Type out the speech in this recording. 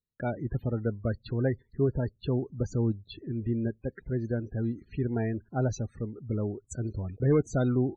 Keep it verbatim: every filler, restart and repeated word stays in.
የተፈረደባቸው ላይ ህይወታቸው በሰው እጅ እንዲነጠቅ ፕሬዝዳንታዊ ፊርማዬን አላሰፍርም ብለው ጸንተዋል። በህይወት ሳሉ